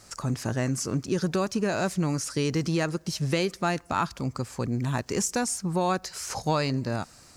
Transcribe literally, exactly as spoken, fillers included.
Konferenz und Ihre dortige Eröffnungsrede, die ja wirklich weltweit Beachtung gefunden hat, ist das Wort Freunde